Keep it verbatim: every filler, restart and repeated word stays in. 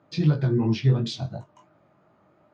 i la tecnologia avançada.